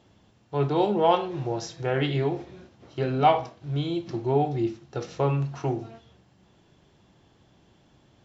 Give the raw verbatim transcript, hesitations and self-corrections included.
Although Ron was very ill, he allowed me to go with the film crew.